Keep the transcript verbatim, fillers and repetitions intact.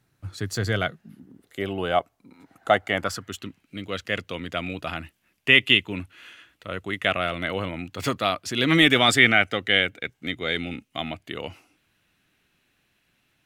sitten se siellä killui ja kaikkeen tässä pysty niin kuin edes kertoa, mitä muuta hän teki, kun tämä on joku ikärajallinen ohjelma. Mutta tota, silleen mä mietin vaan siinä, että okei, että, että niin kuin ei mun ammatti ole